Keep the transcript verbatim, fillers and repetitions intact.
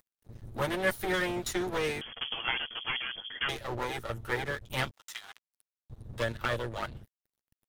When interfering two waves, a wave of greater amplitude than either one.